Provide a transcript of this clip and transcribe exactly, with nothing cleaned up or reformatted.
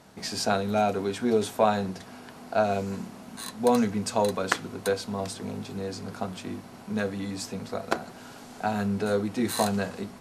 Mix is sounding louder, which we always find, um, one, we've been told by sort of the best mastering engineers in the country never use things like that, and uh, we do find that it